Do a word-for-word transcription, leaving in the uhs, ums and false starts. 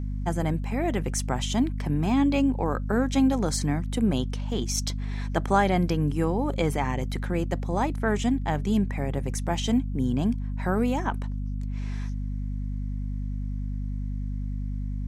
as an imperative expression commanding or urging the listener to make haste. The polite ending yo is added to create the polite version of the imperative expression, meaning hurry up.